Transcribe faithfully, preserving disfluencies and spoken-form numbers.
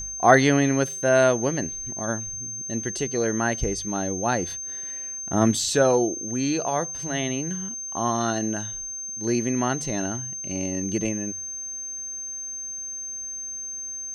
arguing with uh, women, or in particular, in my case, my wife. Um, so we are planning on leaving Montana and getting an